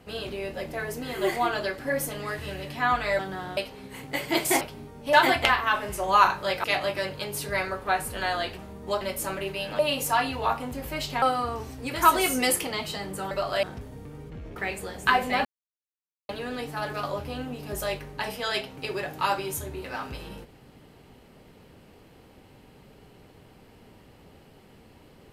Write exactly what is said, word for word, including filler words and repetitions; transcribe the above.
Me, dude, like there was me and like one other person working the counter, and uh, like it's like stuff like that happens a lot. Like I get like an Instagram request and I like looking at somebody being like, hey, saw you walking through Fishtown. Oh, you this probably is... have misconnections on, but like Craigslist. I've never genuinely thought about looking because like I feel like it would obviously be about me.